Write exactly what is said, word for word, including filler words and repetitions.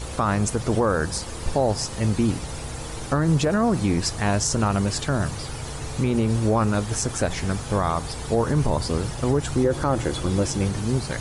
finds that the words pulse and beat are in general use as synonymous terms, meaning one of the succession of throbs or impulses of which we are conscious when listening to music.